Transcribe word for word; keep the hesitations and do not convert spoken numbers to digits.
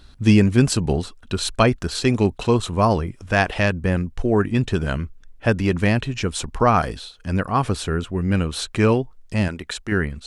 The Invincibles, despite the single close volley that had been poured into them, had the advantage of surprise, and their officers were men of skill and experience.